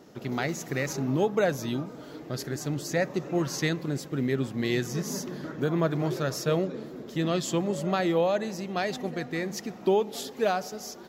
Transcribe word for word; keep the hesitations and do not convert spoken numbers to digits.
O que mais cresce no Brasil, nós crescemos sete por cento nesses primeiros meses, dando uma demonstração que nós somos maiores e mais competentes que todos, graças